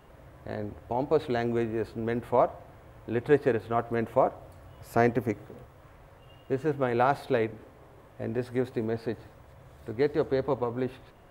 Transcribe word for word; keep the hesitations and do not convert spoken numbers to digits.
and pompous language is meant for literature, is not meant for scientific. This is my last slide, and this gives the message. To get your paper published,